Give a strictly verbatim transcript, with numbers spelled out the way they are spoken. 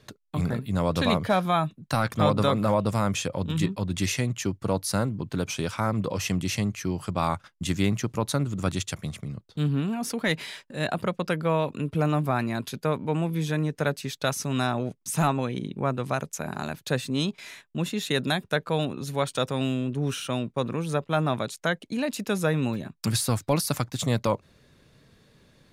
Okay. I, i naładowałem. Czyli kawa. Tak, naładowałem, naładowałem się od, mhm. od dziesięć procent, bo tyle przejechałem, do osiemdziesiąt chyba dziewięć procent w dwadzieścia pięć minut. Mhm. No słuchaj, a propos tego planowania, czy to, bo mówisz, że nie tracisz czasu na samej ładowarce, ale wcześniej musisz jednak taką, zwłaszcza tą dłuższą podróż zaplanować, tak? Ile ci to zajmuje? Wiesz co, w Polsce faktycznie to